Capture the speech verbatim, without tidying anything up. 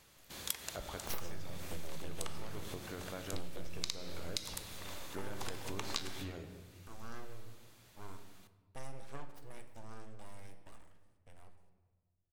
Après sa saison, il retrouve l'autre club majeur du basketball grec, l'Olympiakos de Pirée.